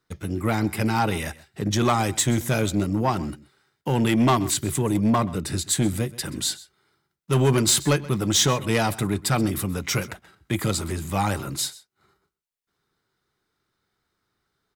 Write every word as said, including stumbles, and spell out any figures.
in Gran Canaria in July two thousand one, only months before he murdered his two victims. The woman split with him shortly after returning from the trip because of his violence.